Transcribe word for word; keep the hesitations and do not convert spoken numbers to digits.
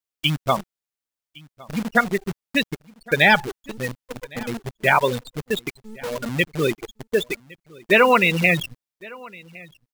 income. income. You become just a statistic, you become an average, and then and they just dabble in statistics, they want to manipulate your statistics. They don't want to enhance you. They don't want to enhance you.